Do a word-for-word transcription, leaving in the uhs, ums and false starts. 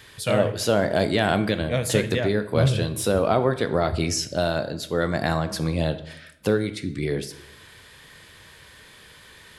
Sorry. Oh, sorry. Uh, yeah, I'm going to oh, take the yeah. beer question. So I worked at Rocky's. Uh, it's where I met Alex, and we had thirty-two beers.